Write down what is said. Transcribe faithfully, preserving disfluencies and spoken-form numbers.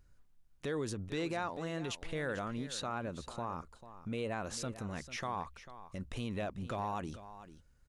There was a big outlandish parrot on each side of the clock, made out of something like chalk and painted up gaudy.